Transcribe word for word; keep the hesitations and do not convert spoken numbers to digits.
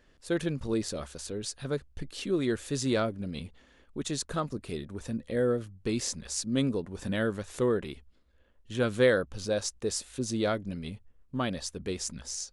Certain police officers have a peculiar physiognomy, which is complicated with an air of baseness mingled with an air of authority. Javert possessed this physiognomy, minus the baseness.